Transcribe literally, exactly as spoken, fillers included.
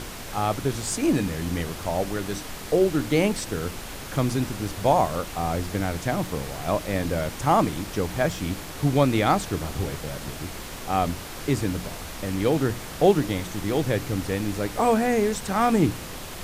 Uh, but there's a scene in there, you may recall, where this older gangster comes into this bar. Uh, he's been out of town for a while, and uh, Tommy, Joe Pesci, who won the Oscar, by the way, for that movie, um, is in the bar. And the older older gangster, the old head, comes in, and he's like, "Oh, hey, here's Tommy.